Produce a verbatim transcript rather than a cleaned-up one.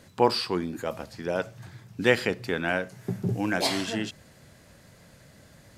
por su incapacidad de gestionar una crisis.